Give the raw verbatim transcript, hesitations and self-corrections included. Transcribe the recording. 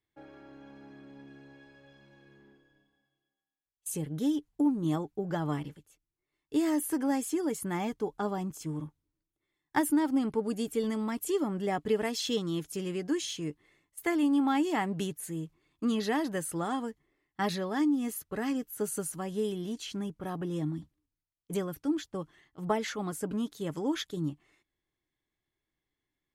Сергей умел уговаривать. Я согласилась на эту авантюру. Основным побудительным мотивом для превращения в телеведущую стали не мои амбиции, не жажда славы, а желание справиться со своей личной проблемой. Дело в том, что в большом особняке в Ложкине